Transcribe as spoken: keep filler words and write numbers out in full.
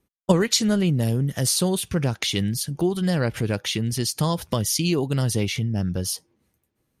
Originally known as Source Productions, Golden Era Productions is staffed by Sea Organization members.